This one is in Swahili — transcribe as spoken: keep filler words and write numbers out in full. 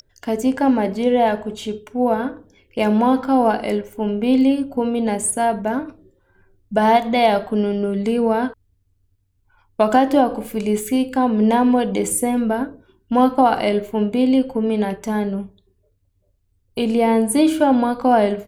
Katika majira ya kuchipua ya mwaka wa elfu mbili kumi na saba, baada ya kununuliwa wakati wa kufilisika mnamo Desemba mwaka wa elfu mbili kumi na tano. Ilianzishwa mwaka wa elfu